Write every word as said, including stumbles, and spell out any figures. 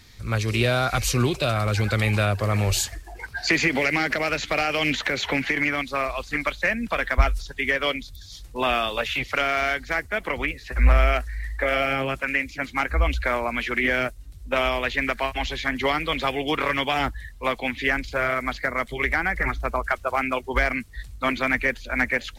Majoria absoluta a l'Ajuntament de Palamós. Sí, sí, volem acabar d'esperar doncs, que es confirmi doncs, el cent per cent per acabar de saber doncs, la, la xifra exacta, però avui sembla que la tendència ens marca doncs, que la majoria de la gent de Palamós i Sant Joan doncs, ha volgut renovar la confiança amb Esquerra Republicana, que hem estat al capdavant del govern doncs, en, aquests, en aquests